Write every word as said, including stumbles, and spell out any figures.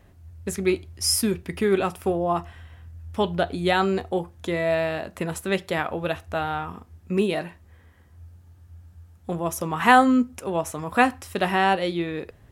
Det ska bli superkul att få podda igen och eh, till nästa vecka och berätta mer om vad som har hänt och vad som har skett. För det här är ju